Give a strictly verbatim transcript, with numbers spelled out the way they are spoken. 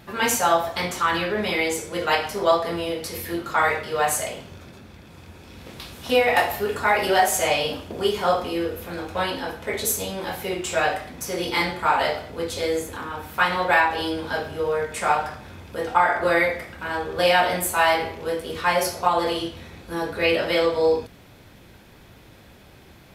Myself and Tanya Ramirez would like to welcome you to Food Cart U S A. Here at Food Cart U S A, we help you from the point of purchasing a food truck to the end product, which is uh, final wrapping of your truck with artwork, uh, layout inside with the highest quality uh, grade available.